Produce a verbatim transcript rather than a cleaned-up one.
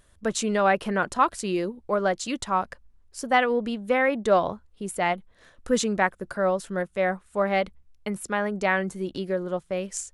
"But you know I cannot talk to you, or let you talk, so that it will be very dull," he said, pushing back the curls from her fair forehead and smiling down into the eager little face.